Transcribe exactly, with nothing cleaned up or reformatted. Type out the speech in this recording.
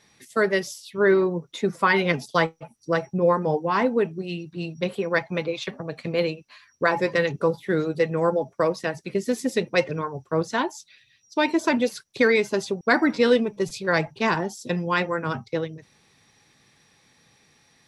this through to finance like like normal? Why would we be making a recommendation from a committee rather than it go through the normal process? Because this isn't quite the normal process. So I guess I'm just curious as to why we're dealing with this here, I guess, and why we're not dealing with it.